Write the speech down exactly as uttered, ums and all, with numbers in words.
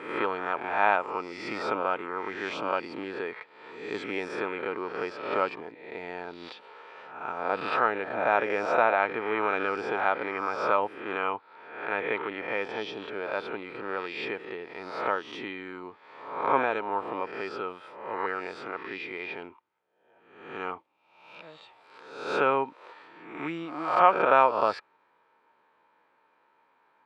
feeling that we have when we see somebody or we hear somebody's music is we instantly go to a place of judgment. And uh, I've been trying to combat against that actively when I notice it happening in myself, you know. And I think when you pay attention to it, that's when you can really shift it and start to come at it more from a place of awareness and appreciation, you know. So, we talked about busking.